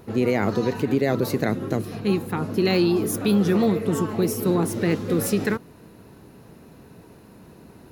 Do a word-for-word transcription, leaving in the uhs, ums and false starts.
di reato, perché di reato si tratta. E infatti lei spinge molto su questo aspetto, si tratta